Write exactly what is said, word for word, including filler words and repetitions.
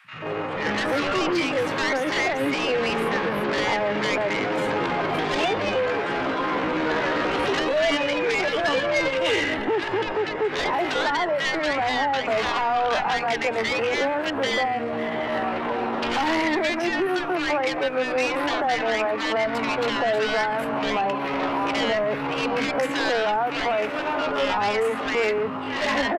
This will be Jake's first time seeing me since I'm pregnant. I thought it through my head, like, how am I gonna date him, but then I heard just like in the movies that they like run into each other's arms and like, you know, he picks her up, like, obviously.